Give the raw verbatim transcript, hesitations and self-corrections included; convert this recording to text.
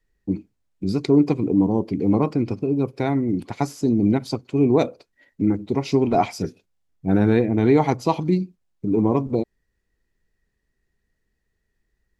بالذات لو انت في الامارات الامارات انت تقدر تعمل تحسن من نفسك طول الوقت، انك تروح شغل احسن. يعني انا انا ليا واحد صاحبي في الامارات